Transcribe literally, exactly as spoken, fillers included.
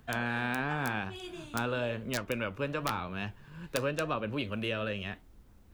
อ่ามาเลยอยากเป็นแบบเพื่อนเจ้าบ่าวไหมแต่เพื่อนเจ้าบ่าวเป็นผู้หญิงคนเดียวอะไรอย่างเงี้ย